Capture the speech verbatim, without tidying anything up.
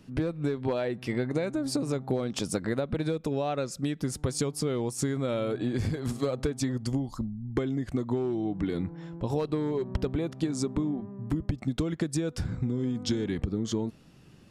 Бедные байки, когда это все закончится, когда придет Лара Смит и спасет своего сына и, от этих двух больных на голову, блин. Походу, таблетки забыл выпить не только дед, но и Джерри, потому что он